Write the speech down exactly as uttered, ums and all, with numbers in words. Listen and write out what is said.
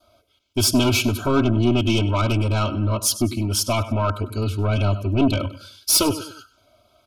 This notion of herd immunity and riding it out and not spooking the stock market goes right out the window. So